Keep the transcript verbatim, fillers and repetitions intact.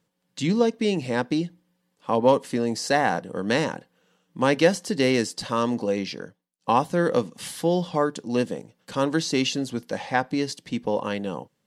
Do you like being happy? How about feeling sad or mad? My guest today is Tom Glazier, author of Full Heart Living, Conversations with the Happiest People I Know.